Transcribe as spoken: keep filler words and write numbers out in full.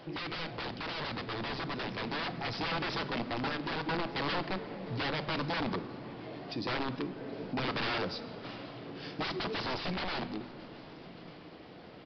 llega a cualquiera de las dependencias de la alcaldía haciéndose acompañar de alguna palanca, ya va perdiendo, sinceramente, de lo que hagas. Y esto que sencillamente